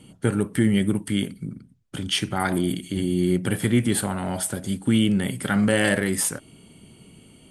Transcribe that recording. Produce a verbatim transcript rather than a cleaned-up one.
per lo più i miei gruppi principali i preferiti sono stati i Queen, i Cranberries,